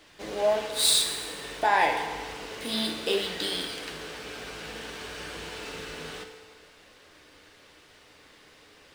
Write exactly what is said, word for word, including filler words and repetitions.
What's pad? P A D.